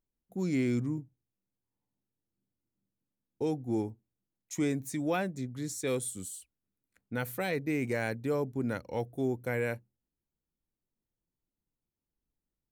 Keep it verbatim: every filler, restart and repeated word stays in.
kwụgheru ogo twenty-one degrees Celsius na Fraịde ga-adị ọbụna ọkụ karịa.